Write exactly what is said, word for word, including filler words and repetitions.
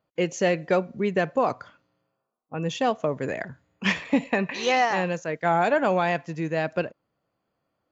it said, go read that book on the shelf over there. and, yeah. and it's like, oh, I don't know why I have to do that. But